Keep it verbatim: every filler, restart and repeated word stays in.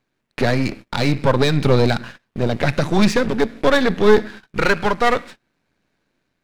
que hay ahí por dentro de la, de la casta judicial, porque por ahí le puede reportar